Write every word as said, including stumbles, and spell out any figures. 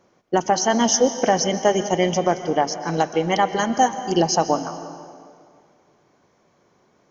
La façana sud presenta diferents obertures en la primera planta i la segona.